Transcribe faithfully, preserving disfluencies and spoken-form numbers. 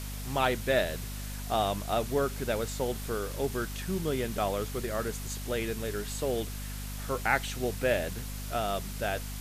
My Bed, um, a work that was sold for over two million dollars, where the artist displayed and later sold her actual bed um, that